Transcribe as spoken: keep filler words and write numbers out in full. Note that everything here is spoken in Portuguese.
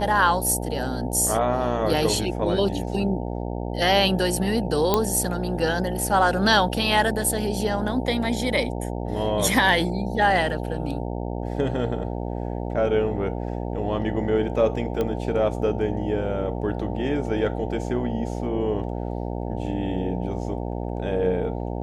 era a Áustria antes. Ah, E aí já ouvi falar chegou, tipo, disso. em, é, em dois mil e doze, se eu não me engano, eles falaram, não, quem era dessa região não tem mais direito. E Nossa. aí já era pra mim. Caramba, um amigo meu ele tava tentando tirar a cidadania portuguesa e aconteceu isso de, de os- é,